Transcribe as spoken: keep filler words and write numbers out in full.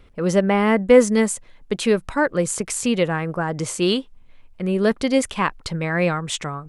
It was a mad business, but you have partly succeeded, I am glad to see." And he lifted his cap to Mary Armstrong.